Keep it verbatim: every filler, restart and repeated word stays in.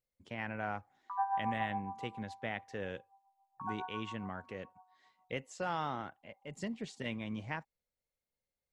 Canada, and then taking us back to the Asian market. It's uh, it's interesting, and you have